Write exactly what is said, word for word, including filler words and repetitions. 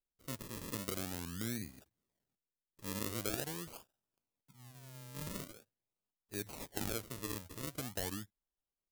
Somebody named me. You know who that is? It's a method of drinking, buddy.